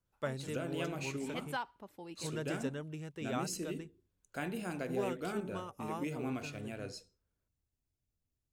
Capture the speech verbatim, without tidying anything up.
Heads up before we get na Misiri kandi ihanga rya Uganda riri hamwe amashanyarazi